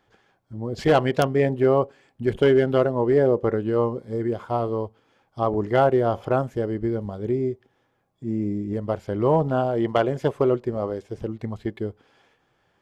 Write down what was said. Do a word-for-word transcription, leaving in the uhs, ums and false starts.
Muy- Sí, a mí también, yo, yo estoy viviendo ahora en Oviedo, pero yo he viajado a Bulgaria, a Francia, he vivido en Madrid y, y en Barcelona y en Valencia fue la última vez, es el último sitio.